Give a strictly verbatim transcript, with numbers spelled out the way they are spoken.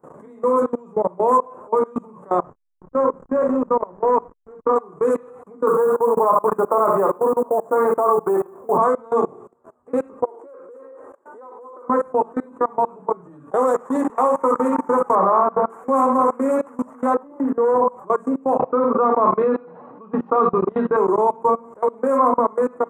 Ou ele usa uma moto, ou ele usa um carro. Então, se ele usa uma moto, ele entrar no beco, muitas vezes quando a polícia está na viatura, não consegue entrar no beco. O raio não. Entra qualquer beco e a moto é mais potente do que a moto do bandido. É uma equipe altamente preparada, com armamento que há de melhor. Nós importamos armamento dos Estados Unidos, da Europa. É o mesmo armamento que a